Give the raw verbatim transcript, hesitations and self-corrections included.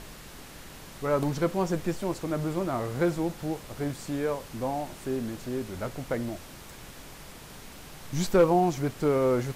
Voilà, donc je réponds à cette question, est-ce qu'on a besoin d'un réseau pour réussir dans ces métiers de l'accompagnement? Juste avant, je vais te, je vais